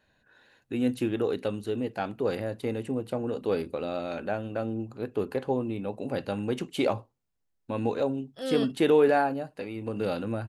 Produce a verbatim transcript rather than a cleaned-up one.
Đương nhiên trừ cái đội tầm dưới mười tám tuổi hay là trên, nói chung là trong cái độ tuổi gọi là đang đang cái tuổi kết hôn thì nó cũng phải tầm mấy chục triệu, mà mỗi ông chia Ừ. chia đôi ra nhá, tại vì một nửa nữa mà.